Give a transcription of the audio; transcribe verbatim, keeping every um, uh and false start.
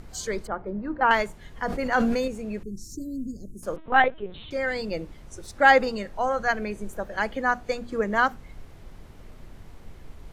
Straight Talk. And you guys have been amazing. You've been sharing the episodes, liking, sharing, and subscribing, and all of that amazing stuff. And I cannot thank you enough.